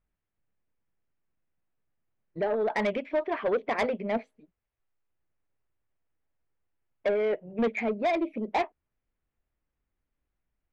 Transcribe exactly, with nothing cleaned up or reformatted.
لا والله انا جيت فتره حاولت اعالج نفسي. أه متهيألي في الاكل.